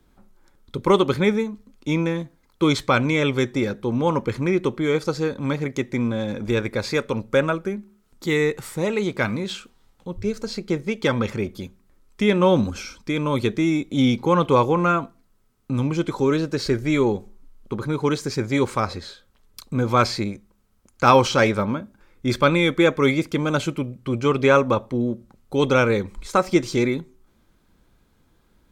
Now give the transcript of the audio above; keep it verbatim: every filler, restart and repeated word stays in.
Το πρώτο παιχνίδι είναι το Ισπανία-Ελβετία, το μόνο παιχνίδι το οποίο έφτασε μέχρι και την διαδικασία των πέναλτι και θα έλεγε κανείς ότι έφτασε και δίκαια μέχρι εκεί. Τι εννοώ όμως, τι εννοώ, γιατί η εικόνα του αγώνα νομίζω ότι χωρίζεται σε δύο, το παιχνίδι χωρίζεται σε δύο φάσεις με βάση τα όσα είδαμε. Η Ισπανία, η οποία προηγήθηκε με ένα σου του, του Τζόρντι Άλμπα που κόντραρε, στάθηκε τυχερή.